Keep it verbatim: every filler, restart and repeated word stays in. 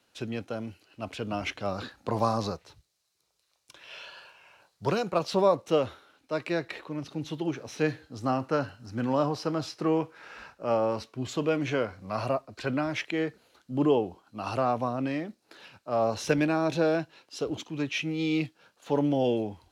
předmětem na přednáškách provázet. Budeme pracovat tak, jak konec konců to už asi znáte z minulého semestru, způsobem, že nahra- přednášky budou nahrávány. Semináře se uskuteční formou